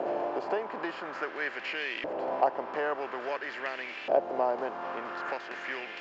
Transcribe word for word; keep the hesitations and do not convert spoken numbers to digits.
The steam conditions that we've achieved are comparable to what is running at the moment in fossil fuel